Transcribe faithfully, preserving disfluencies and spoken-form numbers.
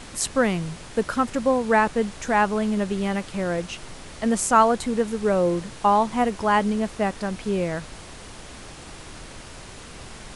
Spring, the comfortable, rapid traveling in a Vienna carriage, and the solitude of the road all had a gladdening effect on Pierre.